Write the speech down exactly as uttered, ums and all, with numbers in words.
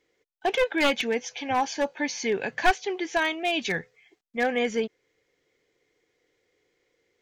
Undergraduates can also pursue a custom design major, known as a